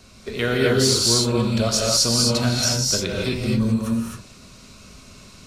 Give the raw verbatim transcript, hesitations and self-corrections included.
The area was swirling in dust so intense that it hid the moon.